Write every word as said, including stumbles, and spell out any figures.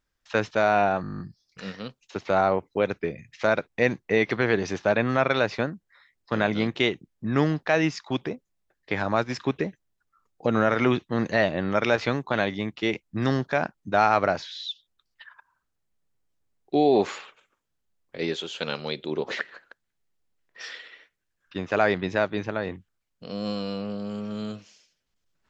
Esta está, mm, Ujú. esta está fuerte. Estar en, eh, ¿qué prefieres? ¿Estar en una relación con alguien Ujú. que nunca discute, que jamás discute, o en una, relu- un- eh, en una relación con alguien que nunca da abrazos? Uf, ey, eso suena muy duro. Piénsala bien, piénsala, piénsala bien. Mm,